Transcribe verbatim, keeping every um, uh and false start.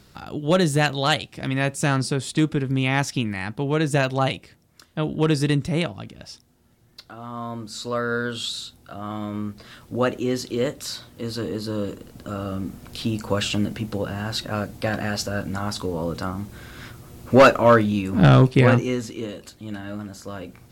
uh, what is that like? I mean, that sounds so stupid of me asking that, but what is that like? Uh, what does it entail, I guess? Um, slurs. Um, what is it is a is a um, key question that people ask. I got asked that in high school all the time. What are you? Oh, okay. What is it? You know, and it's like,